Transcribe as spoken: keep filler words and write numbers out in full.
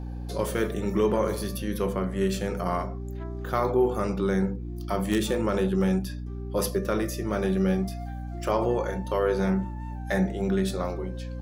offered in Global Institute of Aviation are cargo handling, aviation management, hospitality management, travel and tourism, and English language.